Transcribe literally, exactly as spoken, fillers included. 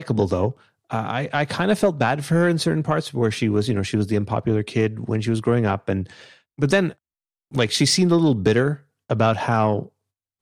likable though. Uh, I, I kind of felt bad for her in certain parts where she was, you know, she was the unpopular kid when she was growing up. And, but then like she seemed a little bitter about how